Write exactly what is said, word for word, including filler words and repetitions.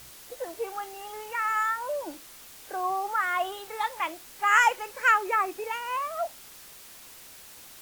คิดถึงพิมพ์วันนี้หรือยังรู้ไหมเรื่องนั้นกลายเป็นข่าวใหญ่ไปแล้ว